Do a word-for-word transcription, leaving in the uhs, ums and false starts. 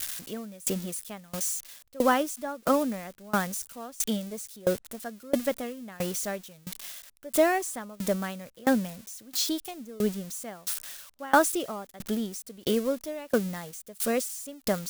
illness in his kennels, the wise dog owner at once calls in the skill of a good veterinary surgeon. But there are some of the minor ailments which he can deal with himself, whilst he ought at least to be able to recognize the first symptoms